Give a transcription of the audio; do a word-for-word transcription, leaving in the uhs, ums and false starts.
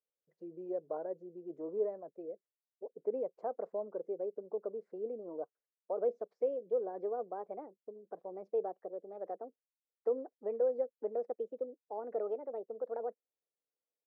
G B या बारह G B की जो भी रैम आती है, वो इतनी अच्छा परफॉर्म करती है भाई, तुमको कभी फील ही नहीं होगा। और भाई सबसे जो लाजवाब बात है ना, तुम परफॉर्मेंस पे ही बात कर रहे हो तो मैं बताता हूँ। तुम विंडोज जब विंडोज का पीसी तुम ऑन करोगे ना, तो भाई तुमको थोड़ा बहुत